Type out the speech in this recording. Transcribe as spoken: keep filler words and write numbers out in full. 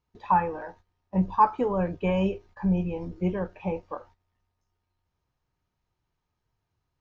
Tyler and popular gay comedian Vidur Kafur.